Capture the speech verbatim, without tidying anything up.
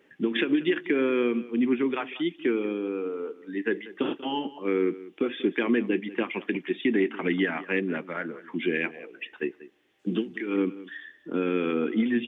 Donc ça veut dire qu'au niveau géographique, euh, les habitants euh, peuvent se permettre d'habiter à Argentré-du-Plessis et d'aller travailler à Rennes, Laval, Fougères, Vitré. Donc euh, euh, ils